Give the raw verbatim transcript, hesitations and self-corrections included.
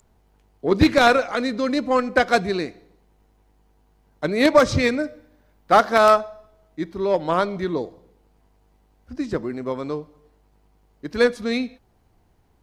अधिकार आनी दोनीपण ताका दिलें आनी हे भाशेन ताका इतलो मान दिलो. तिच्या भयणी बाबांनो, इतलेंच न्हय,